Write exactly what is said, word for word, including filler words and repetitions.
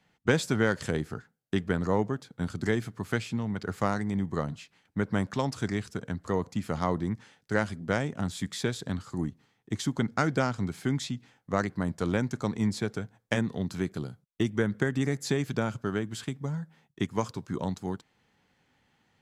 Beste werkgever, ik ben Robert, een gedreven professional met ervaring in uw branche. Met mijn klantgerichte en proactieve houding draag ik bij aan succes en groei. Ik zoek een uitdagende functie waar ik mijn talenten kan inzetten en ontwikkelen. Ik ben per direct zeven dagen per week beschikbaar. Ik wacht op uw antwoord.